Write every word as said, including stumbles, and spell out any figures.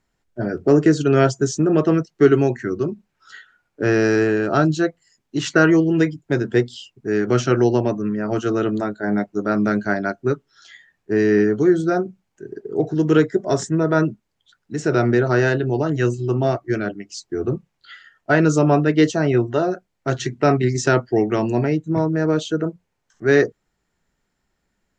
Evet, Balıkesir Üniversitesi'nde matematik bölümü okuyordum. Ee, ancak işler yolunda gitmedi pek. Ee, başarılı olamadım ya hocalarımdan kaynaklı, benden kaynaklı. Ee, bu yüzden e, okulu bırakıp aslında ben liseden beri hayalim olan yazılıma yönelmek istiyordum. Aynı zamanda geçen yılda açıktan bilgisayar programlama eğitimi almaya başladım ve